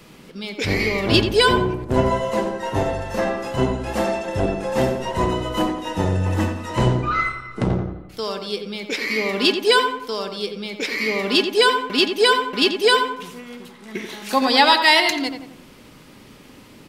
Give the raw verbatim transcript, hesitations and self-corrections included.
Meteoritio? Tori, meteoritio, tori, meteoritio, ritio, ritio. Como ya va a caer el meteoritio.